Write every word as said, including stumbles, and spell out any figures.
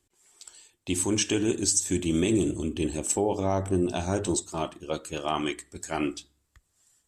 Die Fundstelle ist für die Mengen und den hervorragenden Erhaltungsgrad ihrer Keramik bekannt.